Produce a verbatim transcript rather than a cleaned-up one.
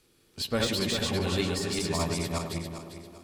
Especially when she's